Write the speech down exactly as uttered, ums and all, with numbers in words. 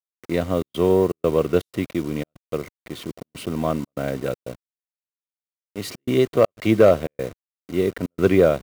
यहाँ ज़ोर ज़बरदस्ती की बुनियाद पर किसी को मुसलमान बनाया जाता है। इसलिए तो अक़ीदा है, ये एक नज़रिया है,